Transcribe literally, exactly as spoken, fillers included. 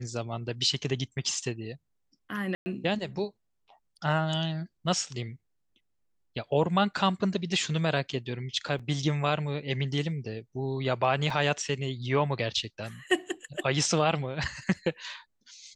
zamanda bir şekilde gitmek istediği. Aynen. Yani bu aa, nasıl diyeyim? Ya orman kampında bir de şunu merak ediyorum. Hiç ka- bilgin var mı emin değilim de. Bu yabani hayat seni yiyor mu gerçekten? Ayısı var mı?